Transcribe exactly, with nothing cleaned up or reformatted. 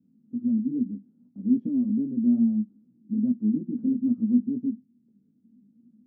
צריך להגיד את זה, אבל יש שם הרבה מידע, מידע פוליטי, חלק מהחברי כנסת